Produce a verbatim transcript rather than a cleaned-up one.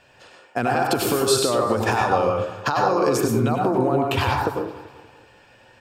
And I have to first start with Hallow. Hallow is the number one Catholic